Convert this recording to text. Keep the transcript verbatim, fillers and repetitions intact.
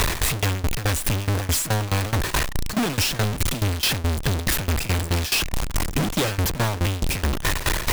figyelmi keresztény ember számára különösen fényesen tűnik fel a kérdés. Mit jelent ma a béke?